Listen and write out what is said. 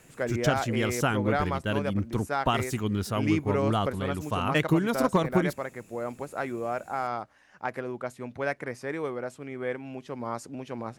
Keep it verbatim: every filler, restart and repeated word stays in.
ciucciarci via il sangue per evitare di intrupparsi con el sangue coagulato, lei lo fa. Ecco, il nostro corpo ris- para que puedan pues ayudar a a que la educación pueda crecer y volver a su nivel mucho más, mucho más